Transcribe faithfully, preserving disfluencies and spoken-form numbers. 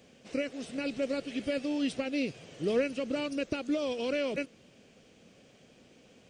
Τρέχουν στην άλλη πλευρά του γηπέδου οι Ισπανοί. Λορέντζο Μπράουν με ταμπλό. Ωραίο.